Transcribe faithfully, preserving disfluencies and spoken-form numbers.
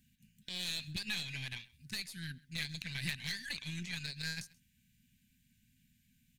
Uh, but no, no, I don't. Thanks for yeah looking at my head. I already owned you on that last